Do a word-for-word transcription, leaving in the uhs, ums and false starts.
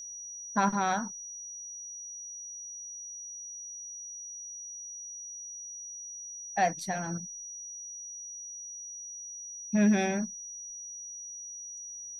हाँ हाँ। अच्छा। हम्म हम्म।